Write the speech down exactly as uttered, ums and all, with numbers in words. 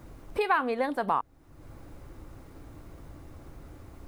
พี่บางมีเรื่องจะบอก